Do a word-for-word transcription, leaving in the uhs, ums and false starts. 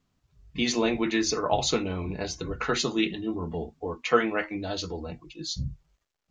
These languages are also known as the recursively enumerable or Turing recognizable languages.